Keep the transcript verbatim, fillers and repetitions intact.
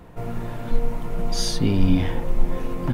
Let's see.